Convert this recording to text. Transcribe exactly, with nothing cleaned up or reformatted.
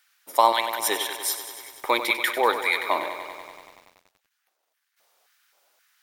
Following positions, pointing toward the opponent.